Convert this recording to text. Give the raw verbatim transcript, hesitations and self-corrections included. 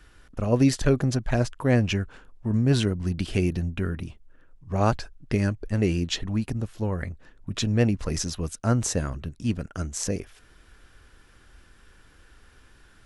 But all these tokens of past grandeur were miserably decayed and dirty. Rot, damp, and age had weakened the flooring, which in many places was unsound and even unsafe.